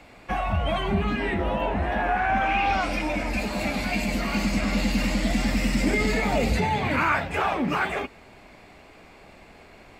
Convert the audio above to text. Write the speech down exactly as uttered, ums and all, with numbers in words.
I go like a